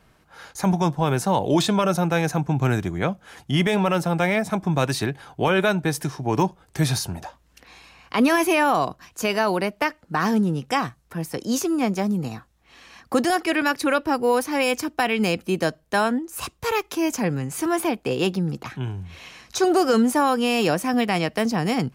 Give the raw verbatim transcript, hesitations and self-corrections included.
상품권 포함해서 오십만 원 상당의 상품 보내드리고요. 이백만 원 상당의 상품 받으실 월간 베스트 후보도 되셨습니다. 안녕하세요. 제가 올해 딱 마흔이니까 벌써 이십 년 전이네요. 고등학교를 막 졸업하고 사회에 첫 발을 내딛었던 새파랗게 젊은 스무 살 때 얘기입니다. 음. 충북 음성에 여상을 다녔던 저는